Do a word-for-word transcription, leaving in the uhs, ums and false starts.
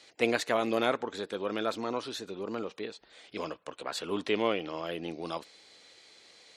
tengas que abandonar porque se te duermen las manos y se te duermen los pies. Y bueno, porque vas el último y no hay ninguna opción.